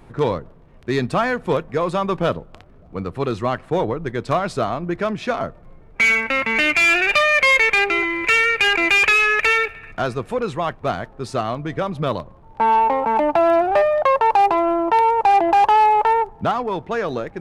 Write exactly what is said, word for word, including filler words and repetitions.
chord. The entire foot goes on the pedal. When the foot is rocked forward, the guitar sound becomes sharp. As the foot is rocked back, the sound becomes mellow. Now we'll play a lick